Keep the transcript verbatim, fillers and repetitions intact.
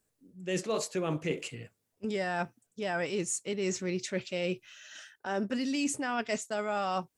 there's lots to unpick here. Yeah, yeah, it is. It is really tricky. Um, but at least now, I guess there are